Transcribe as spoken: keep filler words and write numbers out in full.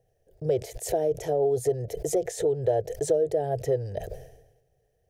mit zweitausendsechshundert Soldaten.